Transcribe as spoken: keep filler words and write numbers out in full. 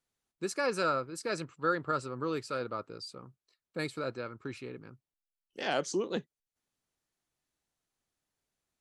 this guy's uh this guy's imp- very impressive. I'm really excited about this. So thanks for that, Devin. Appreciate it, man. Yeah, absolutely.